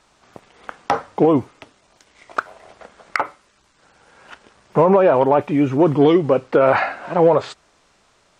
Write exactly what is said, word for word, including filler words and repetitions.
glue. Normally I would like to use wood glue, but uh, I don't want to